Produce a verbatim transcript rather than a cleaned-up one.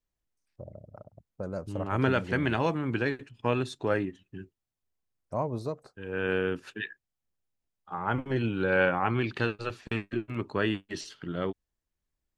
فلا مم، بصراحة عمل فيلم افلام من جامد. هو من بدايته خالص كويس يعني. اه بالظبط. آه، في- عامل آه، عامل كذا فيلم كويس في الاول.